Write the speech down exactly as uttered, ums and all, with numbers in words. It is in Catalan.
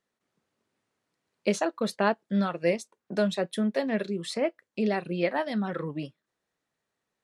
És al costat nord-est d'on s'ajunten el riu Sec i la riera de Malrubí.